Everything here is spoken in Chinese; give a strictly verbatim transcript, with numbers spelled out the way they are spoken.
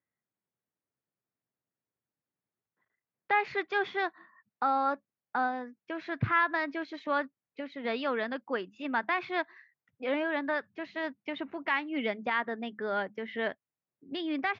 但是就是呃呃，就是他们就是说就是人有人的诡计嘛，但是人有人的就是就是不干预人家的那个就是命运，但是